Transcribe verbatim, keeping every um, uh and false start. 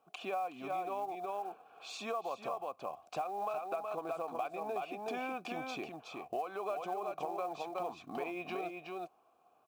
키아 유기농, 유기농 씨어버터, 씨어버터. 장맛닷컴에서 맛있는 히트 김치. 김치 원료가 좋은 건강식품 메이준